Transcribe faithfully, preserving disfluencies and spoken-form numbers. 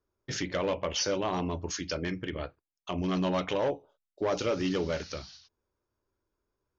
verificar la parcel·la amb aprofitament privat, amb una nova clau quatre d'illa oberta.